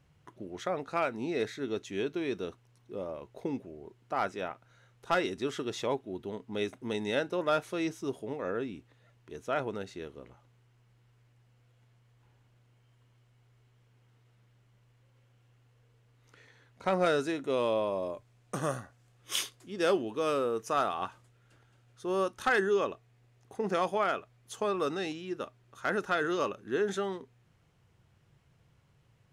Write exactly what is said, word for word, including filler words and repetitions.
股上看你也是个绝对的呃控股大家，他也就是个小股东，每每年都来分一次红而已，别在乎那些个了。看看这个 一点五 个赞啊，说太热了，空调坏了，穿了内衣的还是太热了，人生